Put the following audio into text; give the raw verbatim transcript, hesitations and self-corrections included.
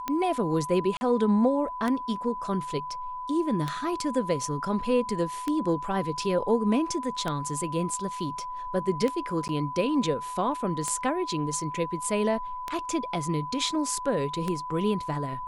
Never was there beheld a more unequal conflict. Even the height of the vessel compared to the feeble privateer augmented the chances against Lafitte, but the difficulty and danger, far from discouraging this intrepid sailor, acted as an additional spur to his brilliant valor.